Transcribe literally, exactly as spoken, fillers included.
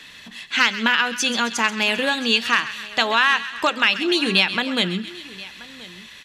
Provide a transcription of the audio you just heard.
หันมาเอาจริงเอาจังในเรื่องนี้ค่ะแต่ว่ากฎหมายที่มีอยู่เนี่ยมันเหมือน